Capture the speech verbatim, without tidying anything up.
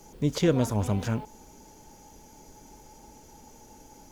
นี่เชื่อมมาสองสามครั้ง